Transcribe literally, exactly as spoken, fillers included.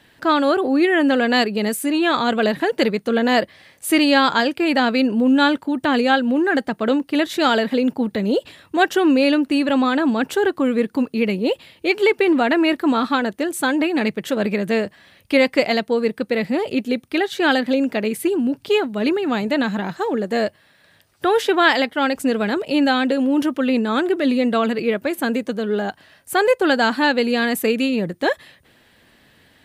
காணோர் உயிரிழந்துள்ளனர் என சிரியா ஆர்வலர்கள் தெரிவித்துள்ளனர். சிரியா அல் கெய்தாவின் முன்னாள் கூட்டாளியால் முன்னெடுத்தப்படும் கிளர்ச்சியாளர்களின் கூட்டணி மற்றும் மேலும் தீவிரமான மற்றொரு குழுவிற்கும் இடையே இட்லிப்பின் வடமேற்கு மாகாணத்தில் சண்டை நடைபெற்று வருகிறது. கிழக்கு அலப்போவிற்கு பிறகு இட்லிப் கிளர்ச்சியாளர்களின் கடைசி முக்கிய வலிமை வாய்ந்த நகராக உள்ளது. டோஷிபா எலக்ட்ரானிக்ஸ் நிறுவனம் இந்த ஆண்டு மூன்று புள்ளி நான்கு பில்லியன் டாலர் இழப்பை சந்தித்துள்ள சந்தித்துள்ளதாக வெளியான செய்தியை அடுத்து